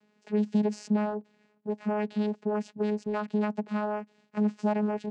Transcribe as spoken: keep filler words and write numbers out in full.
Three feet of snow. The core cave force winds knocking out the power, and a flood emerges.